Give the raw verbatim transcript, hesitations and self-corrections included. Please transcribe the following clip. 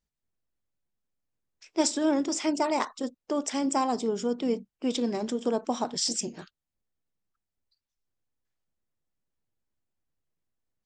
那所有人都参加了呀，就都参加了，就是说对对这个男主做了不好的事情啊。